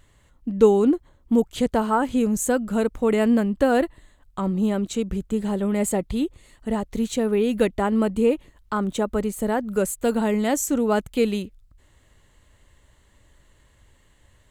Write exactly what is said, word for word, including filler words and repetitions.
दोन मुख्यतः हिंसक घरफोड्यांनंतर, आम्ही आमची भीती घालवण्यासाठी रात्रीच्या वेळी गटांमध्ये आमच्या परिसरात गस्त घालण्यास सुरुवात केली.